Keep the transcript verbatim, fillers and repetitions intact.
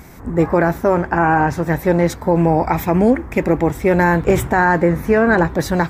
de corazón a asociaciones como AFAMUR, que proporcionan esta atención a las personas